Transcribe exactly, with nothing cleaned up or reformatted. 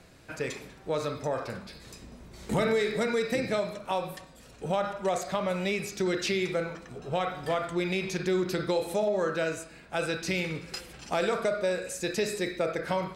was important. When we, when we think of, of what Roscommon needs to achieve and what, what we need to do to go forward as, as a team, I look at the statistic that the, count,